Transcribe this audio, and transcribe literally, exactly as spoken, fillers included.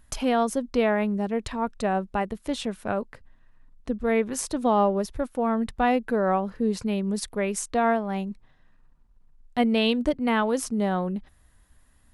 tales of daring that are talked of by the fisher folk. The bravest of all was performed by a girl whose name was Grace Darling, a name that now is known